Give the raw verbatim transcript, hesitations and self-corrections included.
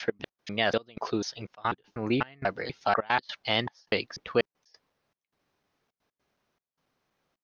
for building building includes food, leaf library, grass, and twigs, twigs.